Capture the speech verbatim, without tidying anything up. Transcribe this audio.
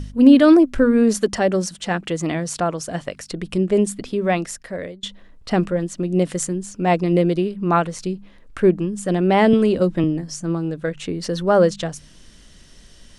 We need only peruse the titles of chapters in Aristotle's Ethics to be convinced that he ranks courage, temperance, magnificence, magnanimity, modesty, prudence, and a manly openness among the virtues as well as justice.